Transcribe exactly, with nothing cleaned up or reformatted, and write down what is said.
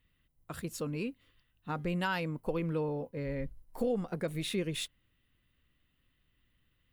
החיצוני, הביניים קוראים לו קרום אגבישי ראשון,